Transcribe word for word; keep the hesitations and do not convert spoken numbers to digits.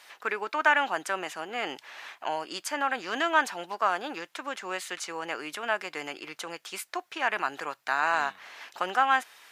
그리고 또 다른 관점에서는 어, 이 채널은 유능한 정부가 아닌 유튜브 조회수 지원에 의존하게 되는 일종의 디스토피아를 만들었다. 음. 건강한